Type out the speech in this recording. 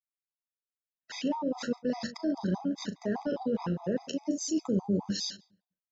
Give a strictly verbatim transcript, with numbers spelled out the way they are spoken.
Fjouwer ferpleechkundigen fertelle oer har wurk yn it sikehûs.